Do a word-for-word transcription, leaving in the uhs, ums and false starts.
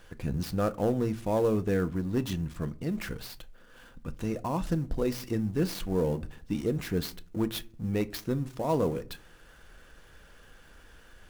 Americans not only follow their religion from interest, but they often place in this world the interest which makes them follow it.